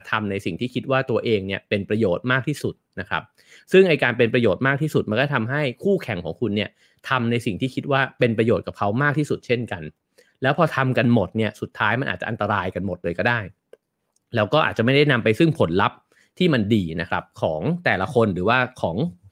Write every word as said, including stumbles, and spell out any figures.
ทำในสิ่งที่คิดว่าตัวเองเนี่ยเป็นประโยชน์มากที่สุดนะครับซึ่งไอการเป็นประโยชน์มากที่สุดมันก็ทำให้คู่แข่งของคุณเนี่ยทำในสิ่งที่คิดว่าเป็นประโยชน์กับเขามากที่สุดเช่นกันแล้วพอทำกันหมดเนี่ยสุดท้ายมันอาจจะอันตรายกันหมดเลยก็ได้แล้วก็อาจจะไม่ได้นำไปซึ่งผลลัพธ์ที่มันดีนะครับของแต่ละคนหรือว่าของ